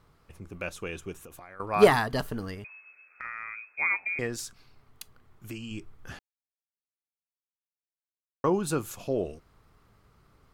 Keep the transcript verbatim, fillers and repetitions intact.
I think the best way is with the fire rod. Yeah, definitely. Is the rows of hole